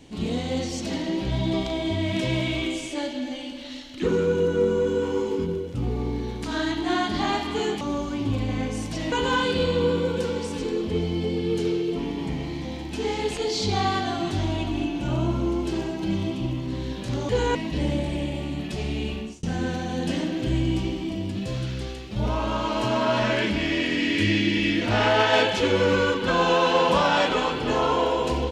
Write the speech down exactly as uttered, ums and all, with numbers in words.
To